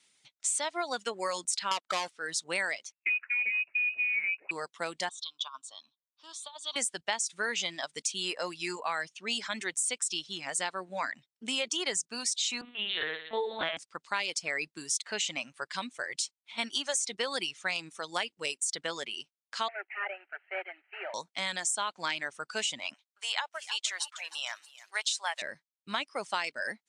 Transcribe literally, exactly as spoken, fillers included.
Several of the world's top golfers wear it. Tour pro Dustin Johnson, who says it is the best version of the Tour three sixty he has ever worn. The Adidas Boost shoe full-length proprietary boost cushioning for comfort, and EVA stability frame for lightweight stability, collar padding for fit and feel, and a sock liner for cushioning. The upper features premium, rich leather, microfiber,